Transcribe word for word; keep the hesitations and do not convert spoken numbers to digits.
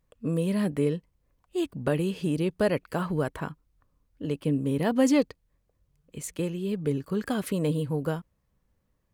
میرا دل ایک بڑے ہیرے پر اٹکا ہوا تھا لیکن میرا بجٹ اس کے لیے بالکل کافی نہیں ہوگا۔